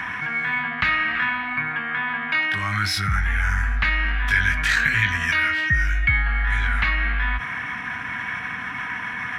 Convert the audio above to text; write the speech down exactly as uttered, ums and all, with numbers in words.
تو همه ثانیه دلت خیلی گرفته.